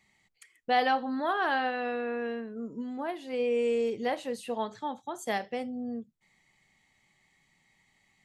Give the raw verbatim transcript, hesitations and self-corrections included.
Bah alors moi, euh, moi j'ai là je suis rentrée en France il y a à peine